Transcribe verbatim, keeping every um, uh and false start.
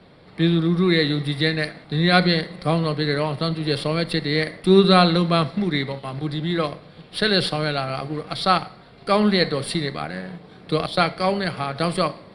ပြည်သူလူထုရဲ့ယုံကြည်ချက်နဲ့ဒီနေ့အပြင်ခေါင်းဆောင်ဖြစ်တဲ့တော့အစမ်းသူရဲ့ဆောင်ရွက်ချက်တွေရဲ့ကြိုးစားလုံပန်းမှုတွေပေါ်မှာမူတည်ပြီးတော့ဆက်လက်ဆောင်ရွက်လာတာအခုအစကောင်းလျက်တော့ရှိနေပါတယ်သူအစကောင်းတဲ့ဟာတောက်လျှောက်